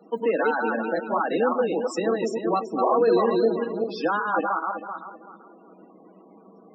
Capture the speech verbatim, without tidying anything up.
Alterarem até quarenta por cento do atual elenco. Já, já.